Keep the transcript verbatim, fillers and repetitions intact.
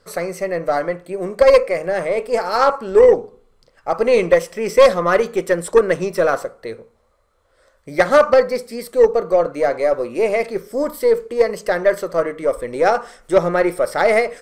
Science and environment की, उनका यह कहना है कि आप लोग अपनी इंडस्ट्री से हमारी किचन्स को नहीं चला सकते हो। यहां पर जिस चीज के ऊपर गौर दिया गया वो ये है कि food safety and standards authority of India जो हमारी फसाए है